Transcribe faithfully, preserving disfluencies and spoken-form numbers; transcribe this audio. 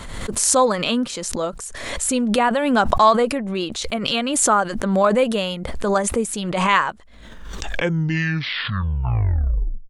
with sullen, anxious looks, seemed gathering up all they could reach, and Annie saw that the more they gained, the less they seemed to have. And these